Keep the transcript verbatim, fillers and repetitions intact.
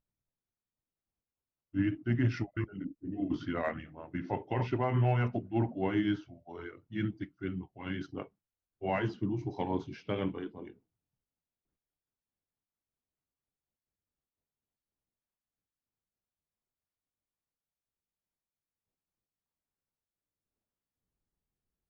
بيتجه شوية للفلوس، يعني ما بيفكرش بقى إن هو ياخد دور كويس وينتج فيلم كويس، لا، هو عايز فلوس وخلاص يشتغل بأي طريقة.